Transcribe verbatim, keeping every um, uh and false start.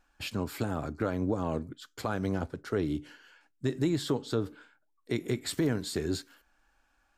national flower growing wild, climbing up a tree. Th- these sorts of I- experiences